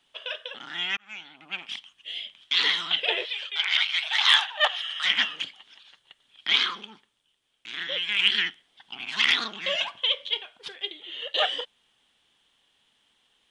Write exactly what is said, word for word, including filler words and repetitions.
I can't breathe.